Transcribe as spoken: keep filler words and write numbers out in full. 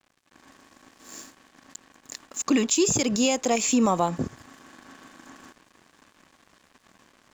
включи сергея трофимова